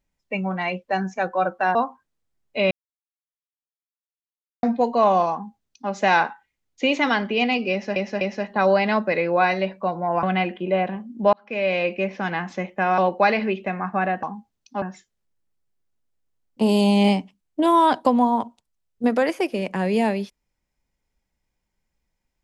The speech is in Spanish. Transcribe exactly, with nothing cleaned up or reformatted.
tengo una distancia corta. Eh, un poco, o sea, sí se mantiene, que eso, eso, eso está bueno, pero igual es como un alquiler. ¿Vos qué, qué zonas estaba o cuáles viste más barato? O sea, Eh, no, como me parece que había visto